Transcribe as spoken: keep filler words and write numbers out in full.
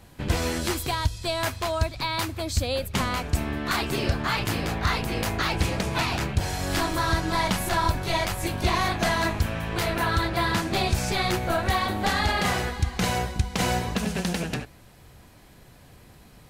Who's got their board and their shades packed? I do, I do, I do, I do, hey! Come on, let's all get together. We're on a mission forever.